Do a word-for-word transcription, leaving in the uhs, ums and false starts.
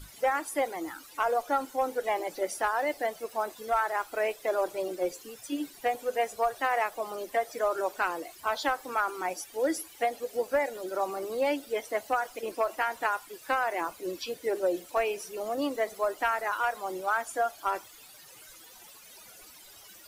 De asemenea, alocăm fondurile necesare pentru continuarea proiectelor de investiții, pentru dezvoltarea comunităților locale. Așa cum am mai spus, pentru Guvernul României este foarte importantă aplicarea principiului coeziunii în dezvoltarea armonioasă a